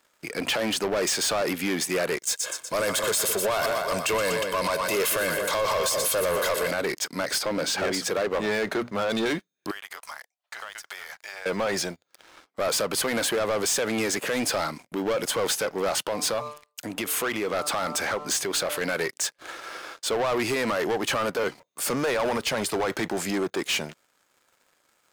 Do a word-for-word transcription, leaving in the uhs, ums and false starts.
and change the way society views the addict. My name's Christopher White. I'm joined by my dear friend, co-host and fellow recovering addict, Max Thomas. How yes. are you today, brother? Yeah, good, man. You? Really good, mate. Great to be here. Yeah, amazing. Right, so between us we have over seven years of clean time. We work the twelve step with our sponsor and give freely of our time to help the still suffering addict. So why are we here, mate? What are we trying to do? For me, I want to change the way people view addiction.